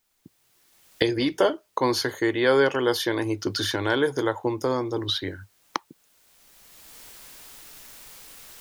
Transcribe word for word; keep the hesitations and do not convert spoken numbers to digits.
Edita Consejería de Relaciones Institucionales de la Junta de Andalucía.